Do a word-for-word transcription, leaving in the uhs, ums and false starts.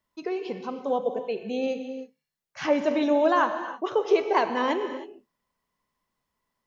พี่ก็ยังเห็นทำตัวปกติดีใครจะไปรู้ล่ะว่าเขาคิดแบบนั้น